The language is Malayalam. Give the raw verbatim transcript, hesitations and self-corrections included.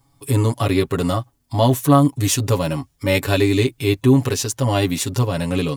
എന്നും അറിയപ്പെടുന്ന മൗഫ്ലാങ് വിശുദ്ധവനം മേഘാലയയിലെ ഏറ്റവും പ്രശസ്തമായ വിശുദ്ധ വനങ്ങളിലൊന്നാണ്.